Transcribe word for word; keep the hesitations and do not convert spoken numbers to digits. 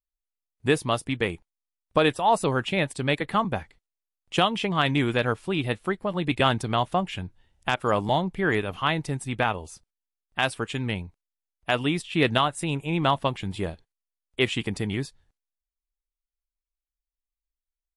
This must be bait. But it's also her chance to make a comeback. Zheng Xinghai knew that her fleet had frequently begun to malfunction after a long period of high-intensity battles. As for Chen Ming, at least she had not seen any malfunctions yet. If she continues,